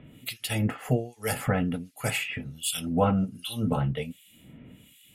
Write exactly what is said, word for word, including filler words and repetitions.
It contained four referendum questions and one non-binding.